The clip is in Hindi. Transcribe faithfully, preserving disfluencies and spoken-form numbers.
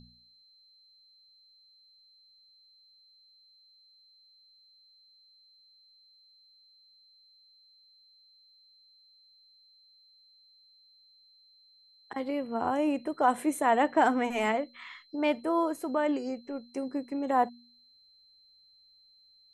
अरे वाह, ये तो काफी सारा काम है यार। मैं तो सुबह लेट उठती हूँ क्योंकि मैं रात